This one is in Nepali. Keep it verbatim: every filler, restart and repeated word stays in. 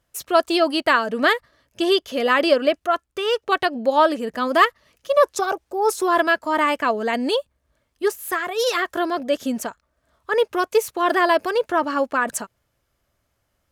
यस प्रतियोगिताहरूमा केही खेलाडीहरूले प्रत्येक पटक बल हिर्काउँदा किन चर्को स्वरमा कराएका होलान् नि? यो साह्रै आक्रामक देखिन्छ अनि प्रतिस्पर्धालाई पनि प्रभाव पार्छ।